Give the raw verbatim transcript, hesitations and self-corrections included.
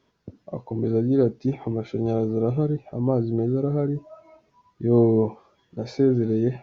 Akomeza agira ati “Amashanyarazi arahari, amazi meza arahari, yooo nasezereye.